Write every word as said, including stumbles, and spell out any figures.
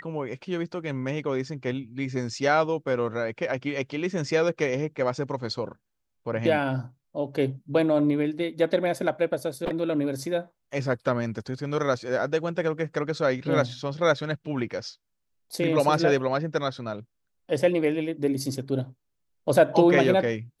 como, es que yo he visto que en México dicen que es licenciado, pero re- es que aquí, aquí el licenciado es que es el que va a ser profesor, por ejemplo. Ya, ok. Bueno, a nivel de, ya terminaste la prepa, estás estudiando en la universidad. Exactamente, estoy haciendo relaciones, haz de cuenta creo que, creo que eso hay relac- Ya. son relaciones públicas, Sí, esa es diplomacia, la, diplomacia internacional. es el nivel de, li- de licenciatura. O sea, tú Ok, ok. imagina,